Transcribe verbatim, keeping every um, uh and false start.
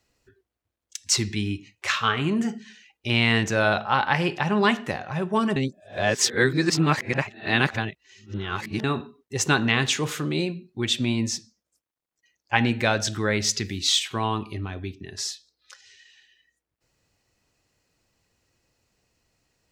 to be kind. And uh, I I don't like that. I want to be, that's and I found it, you know, it's not natural for me, which means I need God's grace to be strong in my weakness.